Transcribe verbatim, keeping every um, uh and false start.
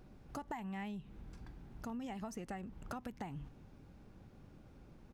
ก็แต่งไงก็ไม่อยากให้เขาเสียใจก็ไปแต่ง